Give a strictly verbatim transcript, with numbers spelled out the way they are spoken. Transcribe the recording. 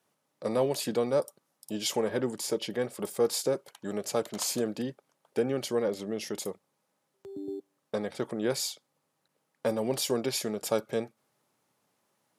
And now once you've done that, you just want to head over to search again for the third step. You want to type in C M D, then you want to run it as administrator. And then click on yes. And then once you're on this, you want to type in